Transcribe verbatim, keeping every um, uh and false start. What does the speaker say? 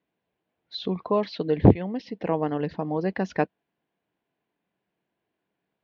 Sul corso del fiume si trovano le famose cascate